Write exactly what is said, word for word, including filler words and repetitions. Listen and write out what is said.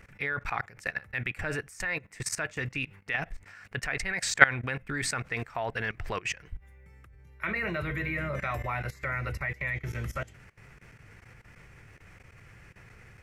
air pockets in it. And because it sank to such a deep depth, the Titanic's stern went through something called an implosion. I made another video about why the stern of the Titanic is in such